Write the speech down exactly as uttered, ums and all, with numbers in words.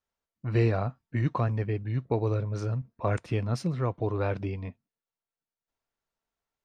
Veya büyükanne ve büyükbabalarımızın partiye nasıl rapor verdiğini.